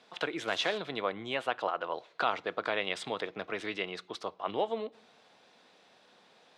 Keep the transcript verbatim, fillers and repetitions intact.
автор изначально в него не закладывал. Каждое поколение смотрит на произведение искусства по-новому,